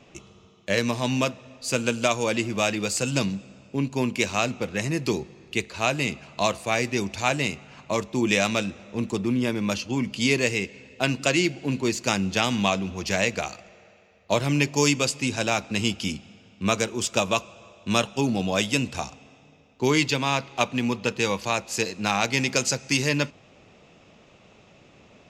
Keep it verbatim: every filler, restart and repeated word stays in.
ए मोहम्मद सल्लल्लाहु अलैहि वसल्लम, उनको उनके हाल पर रहने दो कि खा लें और फ़ायदे उठा लें, और तूले अमल उनको दुनिया में मशगूल किए रहे, अनकरीब उनको इसका अंजाम मालूम हो जाएगा। और हमने कोई बस्ती हलाक नहीं की मगर उसका वक्त मरकूम व मुअय्यन था। कोई जमात अपनी मुद्दत वफ़ात से न आगे निकल सकती है न